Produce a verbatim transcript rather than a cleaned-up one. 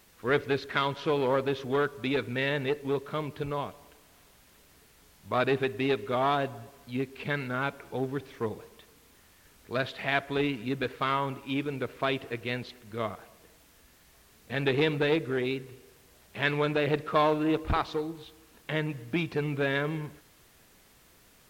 For if this counsel or this work be of men, it will come to naught. But if it be of God, ye cannot overthrow it, lest haply ye be found even to fight against God. And to him they agreed, and when they had called the apostles and beaten them,